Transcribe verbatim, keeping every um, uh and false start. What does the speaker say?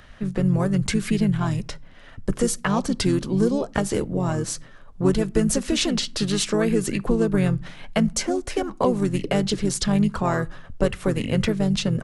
have been more than two feet in height, but this altitude, little as it was, would have been sufficient to destroy his equilibrium and tilt him over the edge of his tiny car but for the intervention